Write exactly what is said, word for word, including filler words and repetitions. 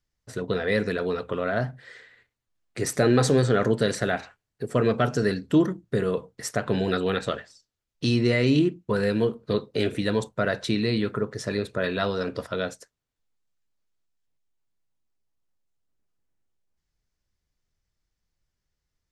Laguna Verde, Laguna Colorada, que están más o menos en la ruta del Salar. Que forma parte del tour, pero está como unas buenas horas. Y de ahí podemos, no, enfilamos para Chile y yo creo que salimos para el lado de Antofagasta.